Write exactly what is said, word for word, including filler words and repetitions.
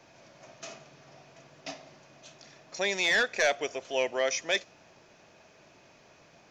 Clean the air cap with the flow brush. Make